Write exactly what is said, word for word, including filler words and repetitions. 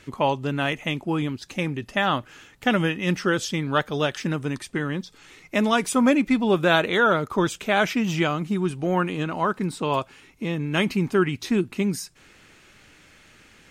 called The Night Hank Williams Came to Town. Kind of an interesting recollection of an experience. And like so many people of that era, of course, Cash is young. He was born in Arkansas in nineteen thirty-two. King's